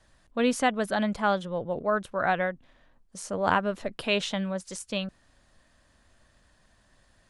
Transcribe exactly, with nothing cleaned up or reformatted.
What he said was unintelligible, but words were uttered. The syllabification was distinct.